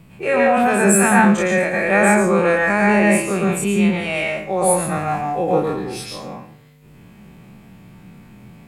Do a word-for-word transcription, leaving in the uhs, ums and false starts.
Evo možda za sam početak razgovora kada je spominjanje osnovano odlično.